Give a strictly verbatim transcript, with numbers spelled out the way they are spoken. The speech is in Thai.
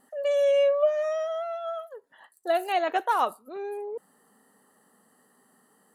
ดีมาก แล้วไง เราก็ตอบ อืม